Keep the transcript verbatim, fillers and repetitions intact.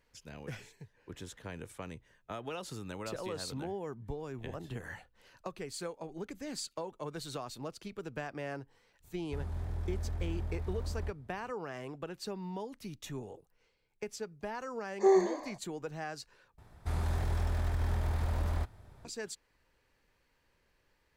now, which is, which is kind of funny. Uh, what else is in there? What else Tell do you have in there? Tell us more, Boy yes. Wonder. Okay, so oh, look at this. Oh, oh, this is awesome. Let's keep with the Batman theme. It's a. It looks like a Batarang, but it's a multi-tool. It's a Batarang multi-tool that has.